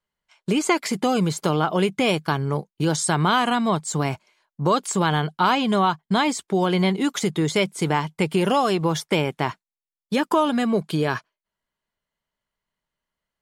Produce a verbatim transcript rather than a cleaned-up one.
Lisäksi toimistolla oli teekannu, jossa Mara Motsue, Botswanan ainoa naispuolinen yksityisetsivä, teki rooibos-teetä, ja kolme mukia,